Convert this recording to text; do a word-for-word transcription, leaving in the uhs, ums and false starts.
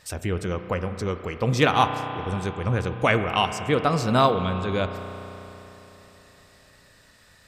Safiro 这个怪东这个鬼东西了啊，也不算是鬼东西，这个怪物了啊。Safiro 当时呢，我们这个